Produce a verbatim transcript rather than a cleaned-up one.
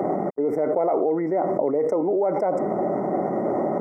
Yo sa kwa la o rile o le tau no wa tata